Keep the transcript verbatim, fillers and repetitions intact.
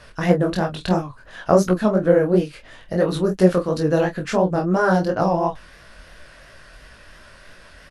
I had no time to talk. I was becoming very weak, and it was with difficulty that I controlled my mind at all.